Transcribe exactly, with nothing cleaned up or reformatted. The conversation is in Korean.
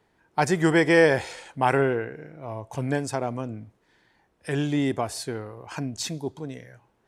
아직 요백에 말을 건넨 사람은 엘리바스 한 친구뿐이에요.